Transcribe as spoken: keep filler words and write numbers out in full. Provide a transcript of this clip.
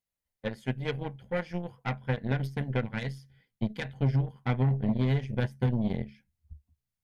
Elle se déroule trois jours après l'Amstel Gold Race et quatre jours avant Liège-Bastogne-Liège.